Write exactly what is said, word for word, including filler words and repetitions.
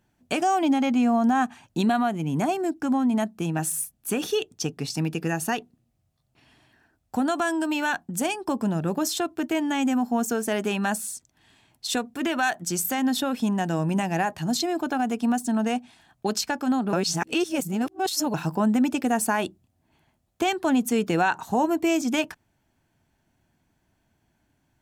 笑顔になれるような今までにないムック本になっています。ぜひチェックしてみてください。この番組は全国のロゴスショップ店内でも放送されています。ショップでは実際の商品などを見ながら楽しむことができますので、お近くのロイサイヘスのロゴスを運んでみてください。店舗についてはホームページで